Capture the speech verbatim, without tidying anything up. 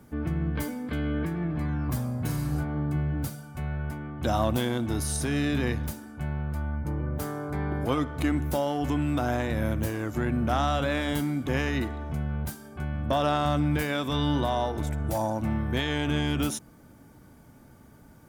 Down in the city, working for the man every night and day, but I never lost one minute of